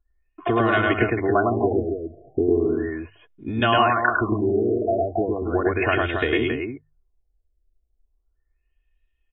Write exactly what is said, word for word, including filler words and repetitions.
thrown out because the language is not clear what it's trying to say.